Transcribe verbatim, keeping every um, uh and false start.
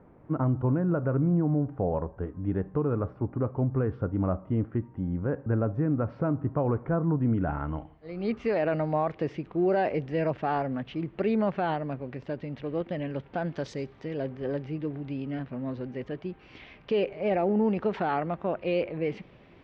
Antonella D'Arminio Monforte, direttore della struttura complessa di malattie infettive dell'azienda Santi Paolo e Carlo di Milano. All'inizio erano morte sicura e zero farmaci. Il primo farmaco che è stato introdotto è nell'ottantasette, la, la zidovudina, famosa Z T, che era un unico farmaco e